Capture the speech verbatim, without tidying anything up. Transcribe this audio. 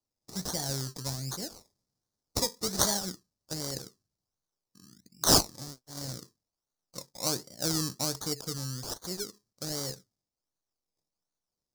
hikayeydi bence. Çok da güzel e, e, oyun ortaya konulmuştur. E,